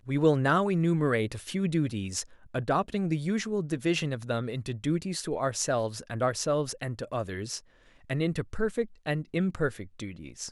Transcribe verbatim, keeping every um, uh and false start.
We will now enumerate a few duties, adopting the usual division of them into duties to ourselves and ourselves and to others, and into perfect and imperfect duties.